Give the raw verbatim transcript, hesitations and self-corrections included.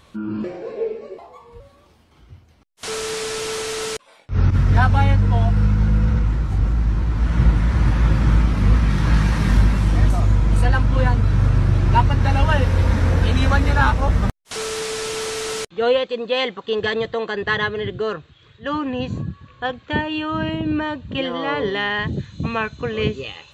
Nabayad po. Eto, isa lang po yan. Dapat dalawa eh. Iniwan niyo na ako. Joy at Angel, pakinggan nyo tong kanta namin ni Rigor. Lunis, pag tayo'y magkilala, Markulis. Oh, yeah.